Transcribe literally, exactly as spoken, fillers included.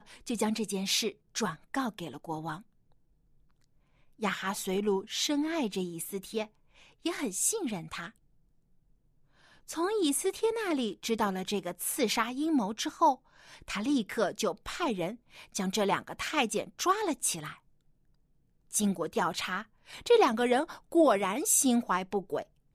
就将这件事转告给了国王。亚哈随鲁深爱着以斯帖，也很信任他。从以斯帖那里知道了这个刺杀阴谋之后，他立刻就派人将这两个太监抓了起来。经过调查，这两个人果然心怀不轨，